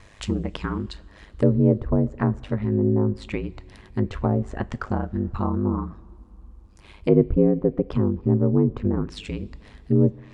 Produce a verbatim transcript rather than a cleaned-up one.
the Count, though he had twice asked for him in Mount Street, and twice at the club in Pall Mall. It appeared that the Count never went to Mount Street, and was